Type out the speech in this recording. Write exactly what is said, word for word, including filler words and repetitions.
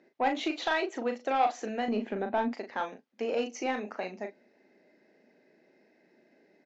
When she tried to withdraw some money from a bank account, the A T M claimed her